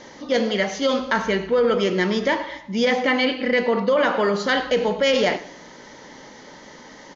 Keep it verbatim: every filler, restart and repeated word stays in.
y admiración hacia el pueblo vietnamita, Díaz-Canel recordó la colosal epopeya